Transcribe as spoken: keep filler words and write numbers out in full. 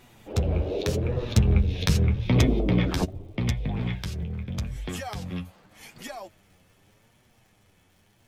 Yo, yo.